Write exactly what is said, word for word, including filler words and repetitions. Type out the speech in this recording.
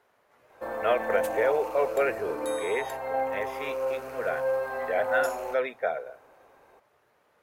No el prengueu al perjur, que és un neci ignorant, llana delicada.